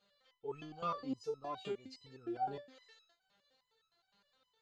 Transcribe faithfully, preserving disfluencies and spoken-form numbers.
oyuna insanı daha çok etkiliyor. Yani